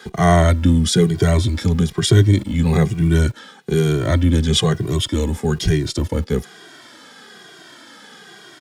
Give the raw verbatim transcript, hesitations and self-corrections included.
I do seventy thousand kilobits per second. You don't have to do that. Uh, I do that just so I can upscale to four K and stuff like that.